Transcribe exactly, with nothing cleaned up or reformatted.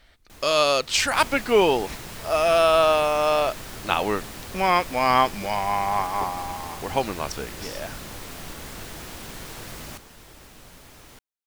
Uh, tropical. Uh, nah, we're wah wah wah. We're home in Las Vegas. Yeah.